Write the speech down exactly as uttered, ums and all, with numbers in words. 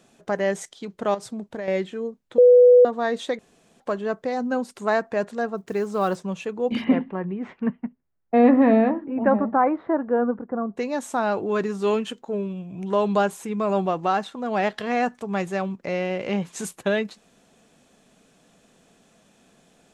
Parece que o próximo prédio tu vai chegar. Pode ir a pé? Não, se tu vai a pé, tu leva três horas. Tu não chegou, porque é planície, né? Aham, Então tu aham. tá enxergando, porque não tem essa, o horizonte com lomba acima, lomba abaixo, não é reto, mas é, um, é, é distante.